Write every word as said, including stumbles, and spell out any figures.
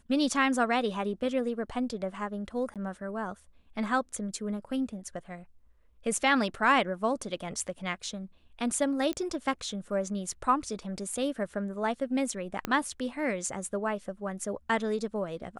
Many times already had he bitterly repented of having told him of her wealth, and helped him to an acquaintance with her. His family pride revolted against the connection, and some latent affection for his niece prompted him to save her from the life of misery that must be hers as the wife of one so utterly devoid of